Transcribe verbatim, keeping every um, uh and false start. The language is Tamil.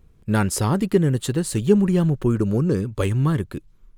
நான் சாதிக்க நெனச்சத செய்ய முடியாம போயிடுமோன்னு பயமா இருக்கு.